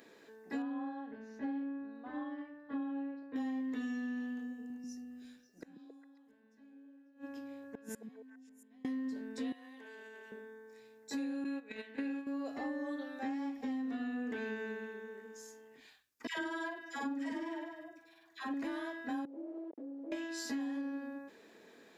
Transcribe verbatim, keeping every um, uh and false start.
Gotta set my heart at ease. Gotta take a sentimental journey to renew old memories. Got my pack, I got my station.